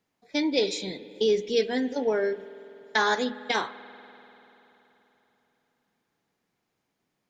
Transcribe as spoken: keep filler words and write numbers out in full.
condition is given the word "joti jot".